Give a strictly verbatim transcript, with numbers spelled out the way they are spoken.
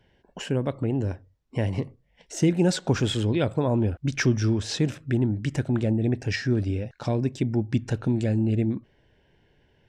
Kusura bakmayın da yani sevgi nasıl koşulsuz oluyor aklım almıyor. Bir çocuğu sırf benim bir takım genlerimi taşıyor diye, kaldı ki bu bir takım genlerim